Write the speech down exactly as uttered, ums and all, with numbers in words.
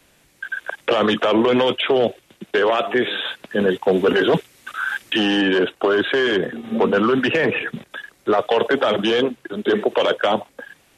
tramitarlo en ocho debates en el Congreso y después eh, ponerlo en vigencia. La Corte también, de un tiempo para acá,